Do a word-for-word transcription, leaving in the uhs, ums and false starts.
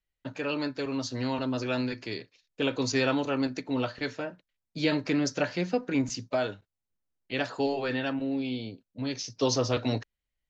a que realmente era una señora más grande que, que la consideramos realmente como la jefa. Y aunque nuestra jefa principal era joven, era muy, muy exitosa, o sea, como